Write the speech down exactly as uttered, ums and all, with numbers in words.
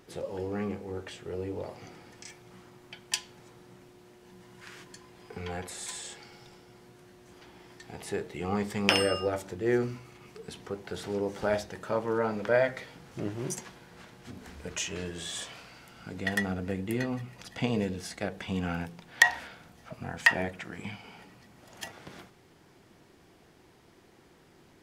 It's an O-ring, it works really well. And that's that's it. The only thing we have left to do is put this little plastic cover on the back, mm-hmm. which is, again, not a big deal. It's painted, it's got paint on it from our factory.